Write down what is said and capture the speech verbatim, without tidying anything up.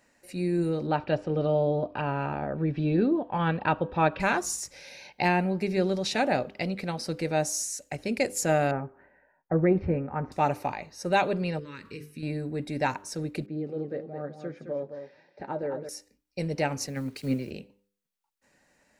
If you left us a little uh, review on Apple Podcasts, and we'll give you a little shout out. And you can also give us, I think it's a, a rating on Spotify. So that would mean a lot if you would do that. So we could be a little bit more searchable to others in the Down syndrome community.